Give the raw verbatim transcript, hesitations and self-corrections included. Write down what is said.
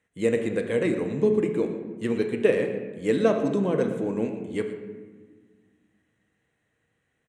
எனக்கு இந்த கடை ரொம்ப பிடிக்கும். இவங்க கிட்ட எல்லா புது மாடல் ஃபோனும் எப்